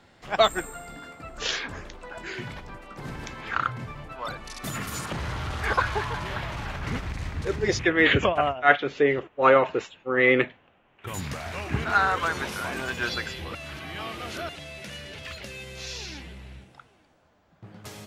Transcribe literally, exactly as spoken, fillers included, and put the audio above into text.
What? At least give me the satisfaction of seeing it fly off the screen. Come back. Ah, my vagina just exploded.